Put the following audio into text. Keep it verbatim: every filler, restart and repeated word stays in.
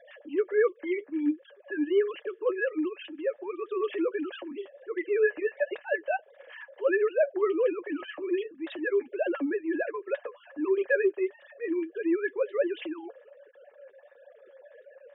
Yo creo que mm, tendríamos que ponernos de acuerdo todos en lo que nos une. Lo que quiero decir es que hace falta ponernos de acuerdo en lo que nos une, diseñar un plan a medio y largo plazo, no únicamente en un periodo de cuatro años, sino